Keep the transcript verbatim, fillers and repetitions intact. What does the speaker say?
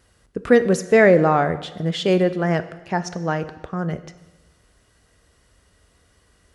The print was very large, and a shaded lamp cast a light upon it.